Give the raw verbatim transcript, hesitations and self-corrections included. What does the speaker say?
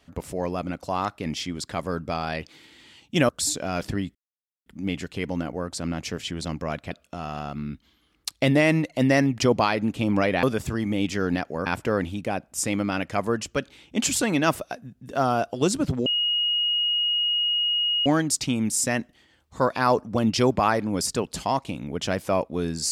before eleven o'clock, and she was covered by, you know, uh, three major cable networks. I'm not sure if she was on broadcast. Um, and then and then Joe Biden came right after the three major networks after, and he got the same amount of coverage. But interesting enough, uh, Elizabeth Warren's team sent her out when Joe Biden was still talking, which I thought was